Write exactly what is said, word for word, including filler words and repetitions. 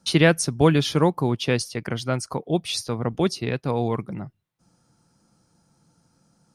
поощряться более широкое участие гражданского общества в работе этого органа.